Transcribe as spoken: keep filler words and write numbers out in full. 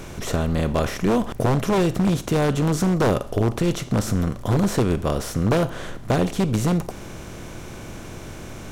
yükselmeye başlıyor. Kontrol etme ihtiyacımızın da ortaya çıkmasının ana sebebi aslında belki bizim